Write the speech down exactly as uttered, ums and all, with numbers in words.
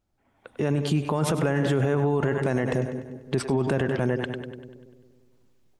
यानी कि कौन सा प्लैनेट जो है वो रेड प्लैनेट है, जिसको बोलते हैं रेड प्लैनेट।